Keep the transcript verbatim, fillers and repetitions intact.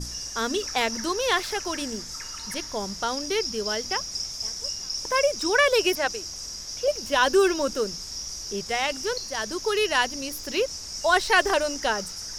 আমি একদমই আশা করিনি যে কম্পাউন্ডের দেওয়ালটা এত তাড়াতাড়ি জোড়া লেগে যাবে, ঠিক জাদুর মতন। এটা একজন জাদুকরী রাজমিস্ত্রির অসাধারণ কাজ।